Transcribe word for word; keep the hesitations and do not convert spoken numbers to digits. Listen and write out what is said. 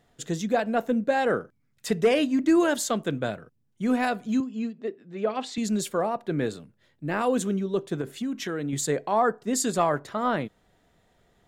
because you got nothing better. Today, you do have something better. You have, you, you, the, the off season is for optimism. Now is when you look to the future and you say, Art, this is our time.